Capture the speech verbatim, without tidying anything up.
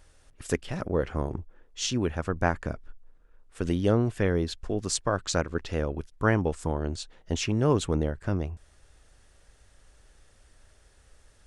If the cat were at home, she would have her backup, for the young fairies pull the sparks out of her tail with bramble thorns, and she knows when they are coming.